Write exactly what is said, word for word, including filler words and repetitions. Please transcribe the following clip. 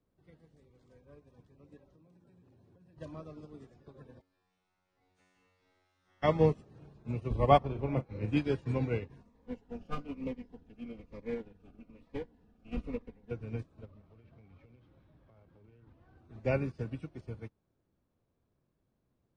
Hagamos nuestro trabajo de forma comedida, es un hombre responsable, un médico que viene de carrera de servirle a usted, y eso es lo que tendrá que tener las mejores condiciones para poder dar el servicio que se requiere.